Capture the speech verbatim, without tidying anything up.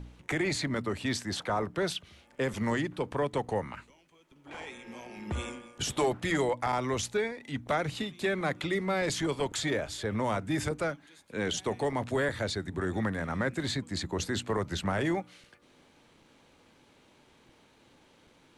κρίση μετοχή στις κάλπες ευνοεί το πρώτο κόμμα, στο οποίο άλλωστε υπάρχει και ένα κλίμα αισιοδοξίας, ενώ αντίθετα στο κόμμα που έχασε την προηγούμενη αναμέτρηση της εικοστής πρώτης Μαΐου